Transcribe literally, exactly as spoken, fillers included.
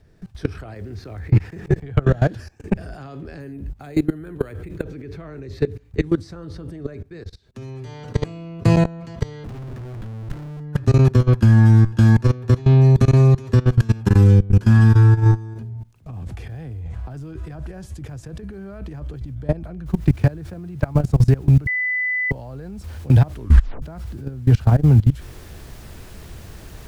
zu schreiben, sorry. All right. um, and I remember I picked up the guitar and I said, it would sound something like this. Okay, also ihr habt erst die Kassette gehört, ihr habt euch die Band angeguckt, die Kelly Family, damals noch sehr unbekannt in New Orleans, und habt gedacht, wir schreiben ein Lied